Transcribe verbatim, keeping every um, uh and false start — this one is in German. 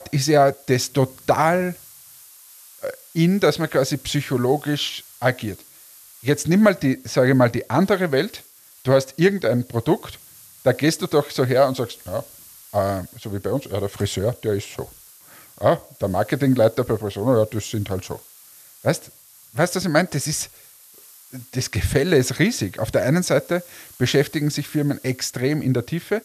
ist ja das total in, dass man quasi psychologisch agiert. Jetzt nimm mal die, sage mal, die andere Welt. Du hast irgendein Produkt, da gehst du doch so her und sagst, ja, äh, so wie bei uns, ja, der Friseur, der ist so. Ja, der Marketingleiter bei Persona, ja, das sind halt so. Weißt du, was ich meine? Das ist, das Gefälle ist riesig. Auf der einen Seite beschäftigen sich Firmen extrem in der Tiefe